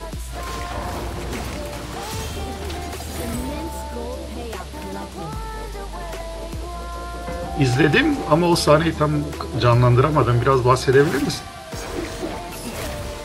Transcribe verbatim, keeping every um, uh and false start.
İzledim ama o sahneyi tam canlandıramadım. Biraz bahsedebilir misin?